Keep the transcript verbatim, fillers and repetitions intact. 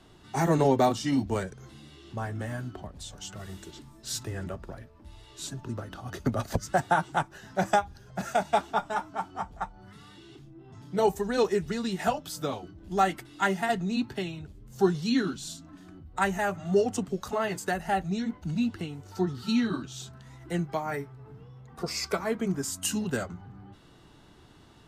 I don't know about you, but my man parts are starting to stand upright simply by talking about this. No, for real, it really helps though. Like, I had knee pain for years. I have multiple clients that had knee, knee pain for years. And by prescribing this to them,